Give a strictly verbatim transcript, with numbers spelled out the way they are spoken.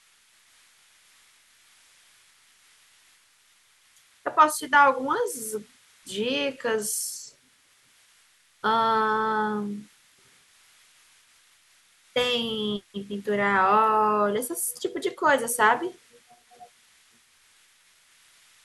Eu posso te dar algumas dicas. Hum, tem pintura a óleo, esse tipo de coisa, sabe?